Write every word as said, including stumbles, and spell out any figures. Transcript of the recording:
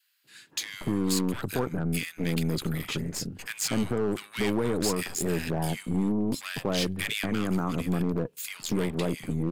to support them in making those connections. And so the way it works is that you pledge any amount of money that feels right to you,